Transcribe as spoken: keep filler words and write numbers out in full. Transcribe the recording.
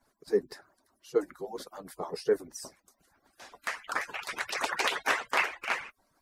sind. Schönen Gruß an Frau Steffens.